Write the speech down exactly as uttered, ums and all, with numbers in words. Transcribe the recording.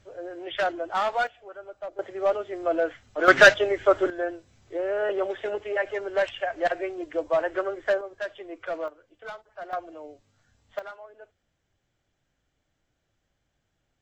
እንሻለን አባሽ ወደ መጣበት ሊባኖስ ይመለስ ወደቻችን ይፈቱልን የሙስሊሙ ጥያቄ ምላሽ ያገኝ ይገባል ህገ መንግስታዊ መብታችን ይከበር ኢስላም ሰላም ነው ሰላማዊነት